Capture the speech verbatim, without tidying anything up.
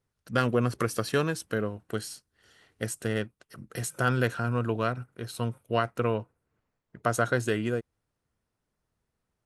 dan buenas prestaciones, pero pues este es tan lejano el lugar, eh, son cuatro pasajes de ida.